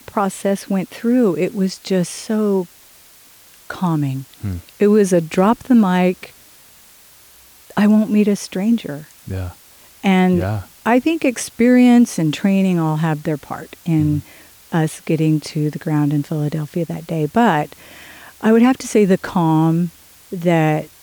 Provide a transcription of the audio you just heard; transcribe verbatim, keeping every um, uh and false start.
process went through, it was just so calming. Hmm. It was a drop the mic, I won't meet a stranger. Yeah. And yeah. I think experience and training all have their part in hmm. us getting to the ground in Philadelphia that day. But I would have to say the calm that